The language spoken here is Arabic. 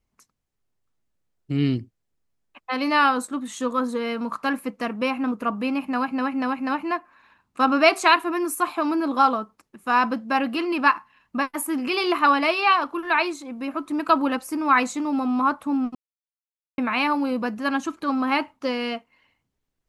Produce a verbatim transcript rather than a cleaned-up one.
امم. احنا لينا اسلوب الشغل مختلف في التربية، احنا متربيين احنا واحنا واحنا واحنا واحنا فما بقتش عارفة مين الصح ومين الغلط، فبتبرجلني بقى. بس الجيل اللي حواليا كله عايش بيحط ميك اب ولابسين وعايشين، وامهاتهم معاهم ويبدل. انا شفت امهات